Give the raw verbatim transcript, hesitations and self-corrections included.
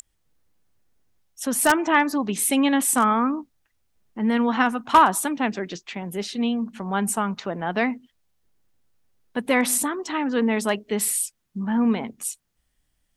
So sometimes we'll be singing a song and then we'll have a pause. Sometimes we're just transitioning from one song to another. But there are some times when there's like this moment